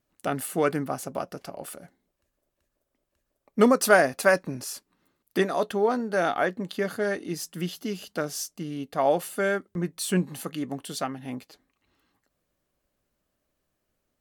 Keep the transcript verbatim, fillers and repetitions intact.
dann vor dem Wasserbad der Taufe. Nummer zwei, zweitens. Den Autoren der alten Kirche ist wichtig, dass die Taufe mit Sündenvergebung zusammenhängt.